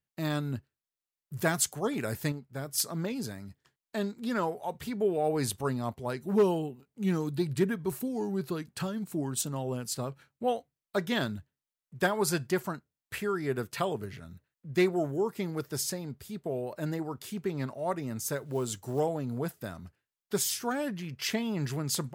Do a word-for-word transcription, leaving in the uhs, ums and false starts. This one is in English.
And that's great. I think that's amazing. And, you know, people always bring up like, well, you know, they did it before with like Time Force and all that stuff. Well, again, that was a different period of television. They were working with the same people and they were keeping an audience that was growing with them. The strategy changed when some,